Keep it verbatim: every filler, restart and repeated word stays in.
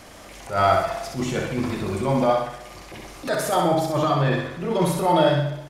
Tak, spójrzcie, jak pięknie to wygląda. I tak samo obsmażamy drugą stronę.